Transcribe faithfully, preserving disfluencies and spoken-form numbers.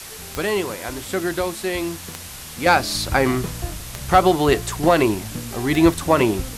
But anyway, on the sugar dosing, yes, I'm probably at twenty, a reading of twenty.